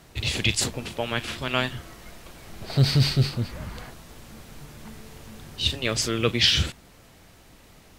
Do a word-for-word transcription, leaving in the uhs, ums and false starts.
Bin ich für die Zukunft Baumarkt, Freundlein? Ich finde die auch so lobby